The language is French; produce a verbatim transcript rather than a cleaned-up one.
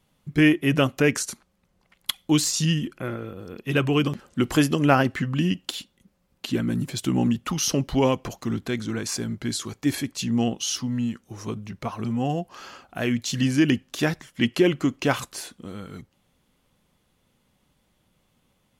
et d'un texte aussi euh, élaboré dans le président de la République, qui a manifestement mis tout son poids pour que le texte de la C M P soit effectivement soumis au vote du Parlement, a utilisé les, quatre, les quelques cartes euh,